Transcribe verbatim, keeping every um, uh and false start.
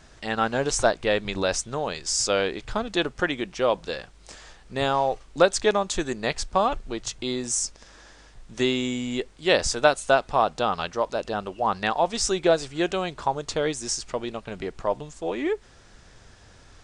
and I noticed that gave me less noise, so it kind of did a pretty good job there. Now let's get on to the next part, which is the yeah so that's that part done. I dropped that down to one. Now obviously guys, if you're doing commentaries, this is probably not going to be a problem for you.